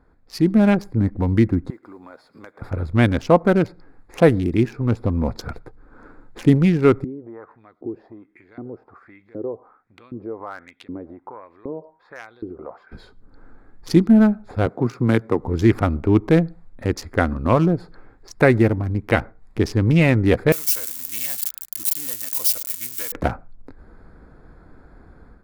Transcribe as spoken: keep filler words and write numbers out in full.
Σήμερα στην εκπομπή του κύκλου μας Μεταφρασμένες όπερες θα γυρίσουμε στον Μότσαρτ. Θυμίζω ότι ήδη έχουμε ακούσει Γάμος του Φίγκαρο, Ντον Τζοβάνι και Μαγικό Αυλό σε άλλες γλώσσες. Σήμερα θα ακούσουμε το Κοζί φαν τούτε, έτσι κάνουν όλες, στα γερμανικά και σε μια ενδιαφέρουσα ερμηνεία του χίλια εννιακόσια πενήντα επτά.